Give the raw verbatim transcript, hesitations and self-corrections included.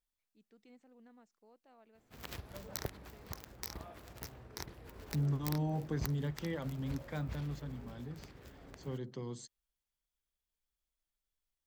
¿Y tú tienes alguna mascota o algo así? ¿O no te gusta? No, pues mira que a mí me encantan los animales, sobre todo